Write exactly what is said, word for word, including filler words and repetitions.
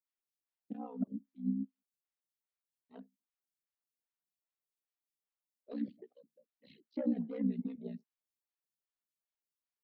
Ah oui. Mmh. Ah. Tu es la bienvenue, bien s